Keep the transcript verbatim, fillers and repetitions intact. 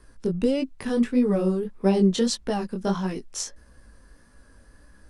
The big country road ran just back of the heights.